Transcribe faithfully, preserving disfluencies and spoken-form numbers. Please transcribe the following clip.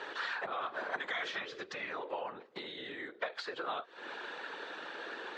uh, negotiated the deal on E U exit. And I